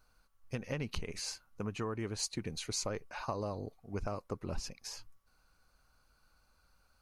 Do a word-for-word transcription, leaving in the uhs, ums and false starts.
In any case, the majority of his students recite Hallel without the blessings.